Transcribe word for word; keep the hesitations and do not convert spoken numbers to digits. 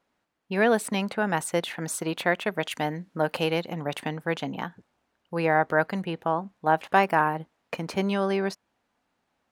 You are listening to a message from City Church of Richmond, located in Richmond, Virginia. We are a broken people, loved by God, continually